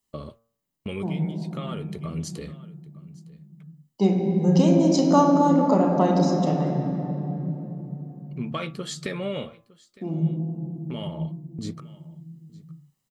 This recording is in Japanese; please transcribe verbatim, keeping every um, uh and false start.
もう無限に時間あるって感じで。で、無限に時間があるからバイトするんじゃないの？バイトしても、うん。まあ、時間、